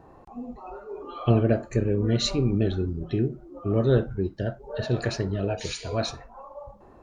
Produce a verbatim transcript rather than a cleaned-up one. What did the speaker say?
Malgrat que reuneixi més d'un motiu, l'ordre de prioritat és el que assenyala aquesta base.